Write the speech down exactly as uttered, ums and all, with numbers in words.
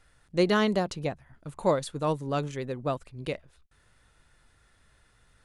They dined out together, of course with all the luxury that wealth can give.